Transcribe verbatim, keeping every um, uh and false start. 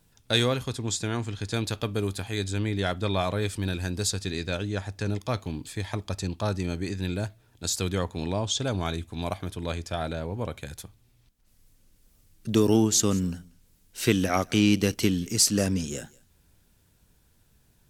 أيها الأخوة المستمعون، في الختام تقبلوا تحية زميلي عبد الله عريف من الهندسة الإذاعية، حتى نلقاكم في حلقة قادمة بإذن الله. نستودعكم الله، والسلام عليكم ورحمة الله تعالى وبركاته. دروس في العقيدة الإسلامية.